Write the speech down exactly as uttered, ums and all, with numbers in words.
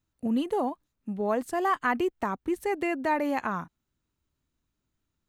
ᱩᱱᱤ ᱫᱚ ᱵᱚᱞ ᱥᱟᱞᱟᱜ ᱟᱹᱰᱤ ᱛᱟᱹᱯᱤᱥ ᱮ ᱫᱟᱹᱲ ᱫᱟᱲᱮᱭᱟᱜᱼᱟ !